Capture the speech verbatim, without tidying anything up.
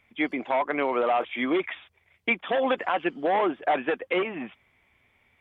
you've been talking to over the last few weeks. He told it as it was, as it is.